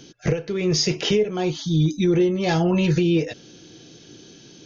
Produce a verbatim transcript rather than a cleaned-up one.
Rydw i'n sicr mai hi yw'r un iawn i fi.